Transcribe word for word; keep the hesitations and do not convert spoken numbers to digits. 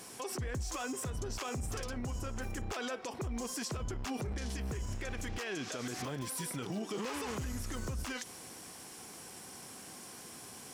Aus wie ein Schwanz, als mein Schwanz. Deine Mutter wird geballert, doch man muss sich dafür buchen, denn sie fickt gerne für Geld. Damit meine ich, sie ist ne Hure. Was auf links, Kümper, Slip.